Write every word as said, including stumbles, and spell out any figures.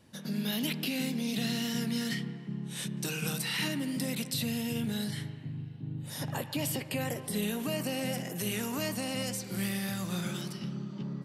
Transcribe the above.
만약 게임이라면 download 하면 되겠지만 I guess I gotta deal with it, deal with this real world.